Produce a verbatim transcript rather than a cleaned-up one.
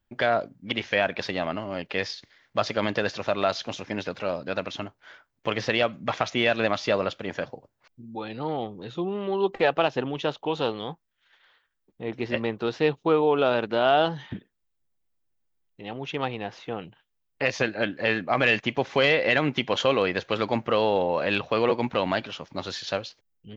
Ga- grifear, que se llama, ¿no? Eh, Que es básicamente destrozar las construcciones de otra, de otra persona. Porque sería va a fastidiarle demasiado la experiencia de juego. Bueno, es un mundo que da para hacer muchas cosas, ¿no? El que se Eh, inventó ese juego, la verdad, tenía mucha imaginación. es el, el, el- a ver, el tipo fue, era un tipo solo y después lo compró, el juego lo compró Microsoft, no sé si sabes.